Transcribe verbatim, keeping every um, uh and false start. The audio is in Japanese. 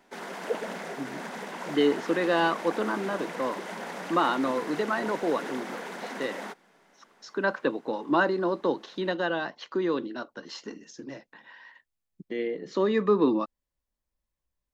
でそれが大人になると、まあ、あの腕前の方はともかくして少なくてもこう周りの音を聞きながら弾くようになったりしてですね、でそういう部分は